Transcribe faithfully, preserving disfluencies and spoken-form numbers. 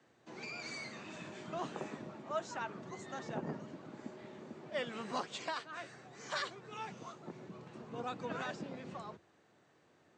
Å, oh, skjerp oss, da skjerp oss. Elvebakke! Nei! Når han kommer her, så gir vi faen.